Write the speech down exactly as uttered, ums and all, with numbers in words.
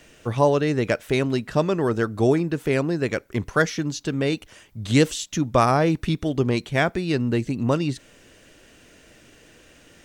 For holiday, they got family coming, or they're going to family. They got impressions to make, gifts to buy, people to make happy, and they think money's